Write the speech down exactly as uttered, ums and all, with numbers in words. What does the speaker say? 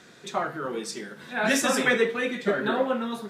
Guitar Hero is here. Yeah, this funny. is the way they play Guitar Hero. No one knows what